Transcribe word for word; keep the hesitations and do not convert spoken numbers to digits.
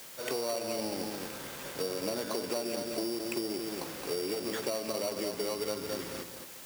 na nekom daljem putu jednostavno Radio Beograd